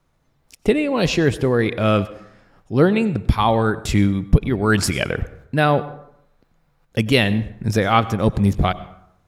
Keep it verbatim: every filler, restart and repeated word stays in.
Today I want to share a story of learning the power to put your words together. Now, again, as I often open these podcasts,